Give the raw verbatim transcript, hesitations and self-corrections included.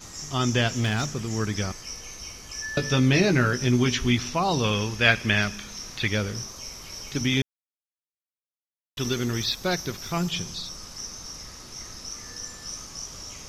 on that map of the Word of God, but the manner in which we follow that map together, to be to live in respect of conscience.